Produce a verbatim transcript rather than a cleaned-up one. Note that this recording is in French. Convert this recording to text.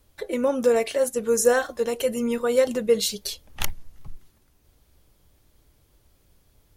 est membre de la classe des beaux-arts de l'Académie royale de Belgique.